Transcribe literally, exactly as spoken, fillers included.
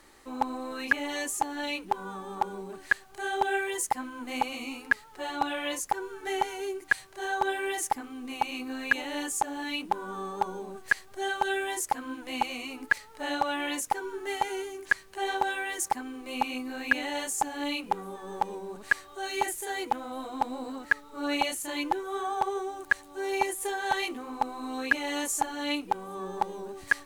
Oh yes, I know. Power is coming, power is coming, power is coming. Oh yes, I know. Power is coming, power is coming, power is coming. Oh yes, I know. Oh yes, I know. Oh yes, I know. Oh yes, I know. Yes, I know.